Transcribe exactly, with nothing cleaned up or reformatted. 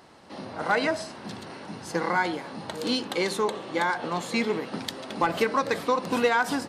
rayas, se raya y eso ya no sirve. Cualquier protector tú le haces